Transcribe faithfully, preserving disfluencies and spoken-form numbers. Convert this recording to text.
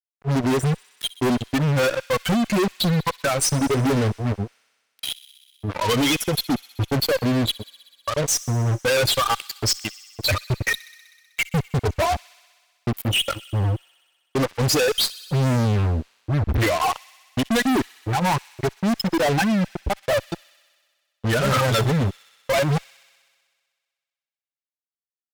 gewesen und bin äh, etwa pünktlich zum Podcasten wieder hier in der Wohnung. Aber mir geht's ganz gut. Ich bin zwar nicht so. Was? Wer ist für acht? Das geht. Verstanden. Und selbst? Hm. Ja. Geht mir gut. Wir haben auch gefühlt wieder lange Podcast. Ja, ja, da bin ich. Vor allem